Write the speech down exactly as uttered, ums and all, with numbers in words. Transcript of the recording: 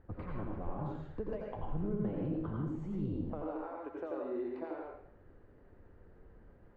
camouflage that they often remain unseen. And I have to tell you, you can't